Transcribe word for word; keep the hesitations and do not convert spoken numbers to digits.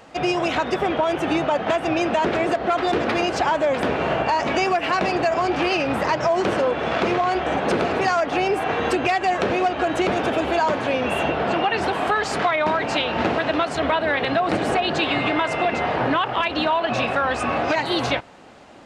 Maybe we have different points of view, but doesn't mean that there is a problem between each other. Uh, they were having their own dreams, and also we want to fulfill our dreams. Together, we will continue to fulfill our dreams. So what is the first priority for the Muslim Brotherhood and those who say to you, you must put not ideology first, but yes. Egypt?